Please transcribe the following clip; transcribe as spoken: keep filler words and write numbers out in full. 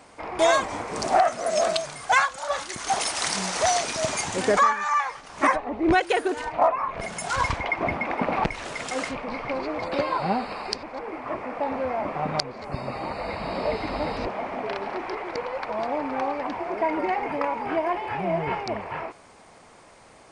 Dis-moi de quel côté. Hein? Ah non, mais c'est oh non, il faut que tu